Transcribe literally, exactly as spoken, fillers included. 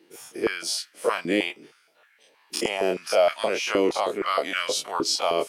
his friend Nate, and uh, on a show talking about, you know, sports stuff.